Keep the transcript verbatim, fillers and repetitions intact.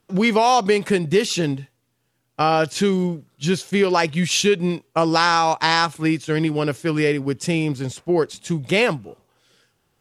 we've all been conditioned uh, to just feel like you shouldn't allow athletes or anyone affiliated with teams and sports to gamble.